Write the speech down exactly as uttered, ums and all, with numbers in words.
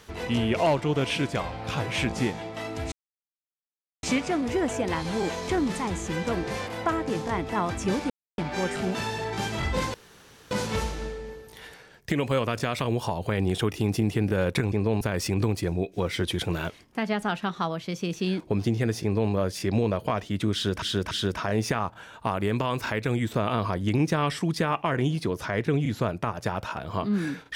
以澳洲的视角看世界。时政热线栏目正在行动，八点半到九点播出。听众朋友，大家上午好，欢迎您收听今天的正行动在行动节目，我是曲胜南。大家早上好，我是谢欣。我们今天的行动的节目呢，话题就是是是谈一下啊，联邦财政预算案哈，赢家输家二零一九财政预算大家谈哈。嗯。